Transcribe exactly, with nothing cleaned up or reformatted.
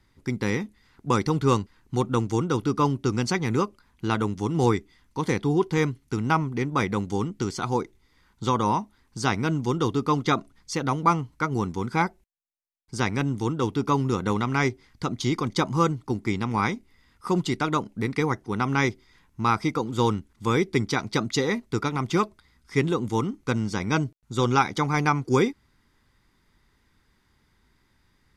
kinh tế, bởi thông thường một đồng vốn đầu tư công từ ngân sách nhà nước là đồng vốn mồi, có thể thu hút thêm từ năm đến bảy đồng vốn từ xã hội. Do đó, giải ngân vốn đầu tư công chậm sẽ đóng băng các nguồn vốn khác. Giải ngân vốn đầu tư công nửa đầu năm nay thậm chí còn chậm hơn cùng kỳ năm ngoái, không chỉ tác động đến kế hoạch của năm nay, mà khi cộng dồn với tình trạng chậm trễ từ các năm trước, khiến lượng vốn cần giải ngân dồn lại trong hai năm cuối.